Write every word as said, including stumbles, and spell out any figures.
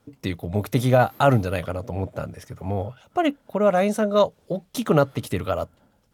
っていうこう目的があるんじゃないかなと思ったんですけども、やっぱりこれは ライン さんが大きくなってきてるからっ